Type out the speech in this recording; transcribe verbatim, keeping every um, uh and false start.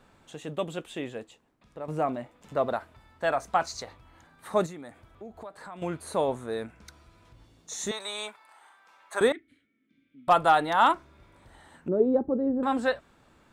Muszę się dobrze przyjrzeć. Sprawdzamy. Dobra, teraz patrzcie. Wchodzimy. Układ hamulcowy, czyli tryb badania. No i ja podejrzewam, że